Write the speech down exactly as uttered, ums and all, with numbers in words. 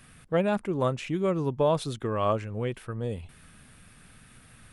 Right after lunch, you go to the boss's garage and wait for me.